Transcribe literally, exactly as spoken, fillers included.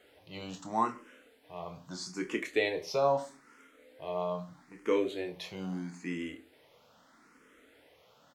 used one. Um, this is the kickstand itself. Um, it goes into the